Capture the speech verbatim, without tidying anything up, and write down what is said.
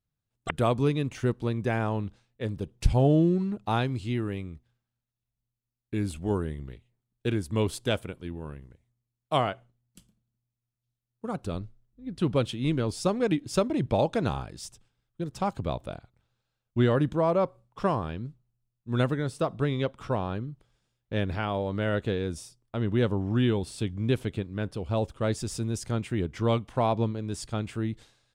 doubling and tripling down, and the tone I'm hearing is worrying me. It is most definitely worrying me. All right. We're not done. We get to a bunch of emails. Somebody, somebody balkanized. We're going to talk about that. We already brought up crime. We're never going to stop bringing up crime and how America is, I mean, we have a real significant mental health crisis in this country, a drug problem in this country.